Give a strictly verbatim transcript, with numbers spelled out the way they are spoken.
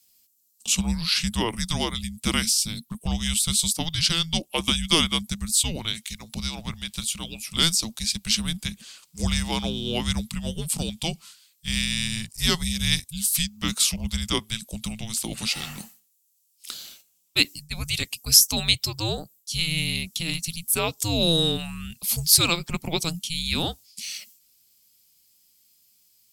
sono riuscito a ritrovare l'interesse per quello che io stesso stavo dicendo, ad aiutare tante persone che non potevano permettersi una consulenza o che semplicemente volevano avere un primo confronto e, e avere il feedback sull'utilità del contenuto che stavo facendo. Beh, devo dire che questo metodo che, che hai utilizzato funziona, perché l'ho provato anche io.